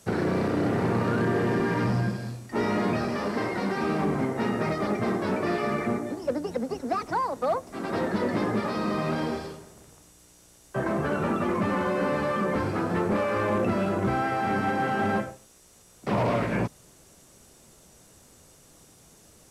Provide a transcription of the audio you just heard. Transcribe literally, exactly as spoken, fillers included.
That's all, folks.